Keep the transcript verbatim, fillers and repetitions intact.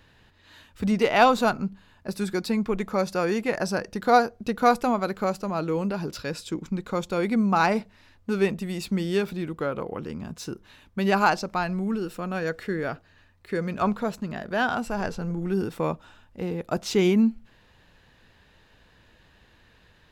Fordi det er jo sådan, altså du skal jo tænke på, det koster jo ikke, altså det, ko- det koster mig, hvad det koster mig at låne dig halvtreds tusind. Det koster jo ikke mig nødvendigvis mere, fordi du gør det over længere tid. Men jeg har altså bare en mulighed for, når jeg kører, kører mine omkostninger i vejret, så har jeg altså en mulighed for øh, at tjene